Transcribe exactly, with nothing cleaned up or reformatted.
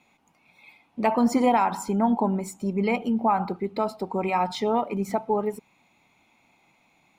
Da considerarsi non commestibile in quanto piuttosto coriaceo e di sapore sgradevole.